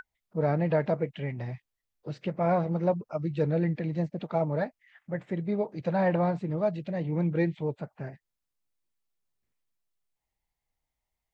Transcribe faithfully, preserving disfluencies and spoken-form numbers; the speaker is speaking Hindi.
पुराने डाटा पे ट्रेंड है, उसके पास मतलब अभी जनरल इंटेलिजेंस पे तो काम हो रहा है, बट फिर भी वो इतना एडवांस नहीं होगा जितना ह्यूमन ब्रेन सोच सकता है.